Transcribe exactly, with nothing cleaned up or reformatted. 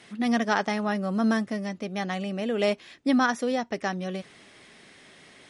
နိုင်ငံတကာအတိုင်းအဝိုင်းကိုမမှန်ကန်ကန်တင်ပြနိုင်လိမ့်မယ်လို့လည်းမြန်မာအစိုးရဘက်ကမျှော်လင့်